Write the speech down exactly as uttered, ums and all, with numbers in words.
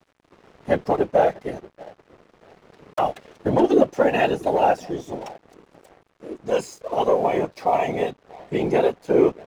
and put it back in. Now, removing the printhead is the last resort. This other way of trying it, you can get it to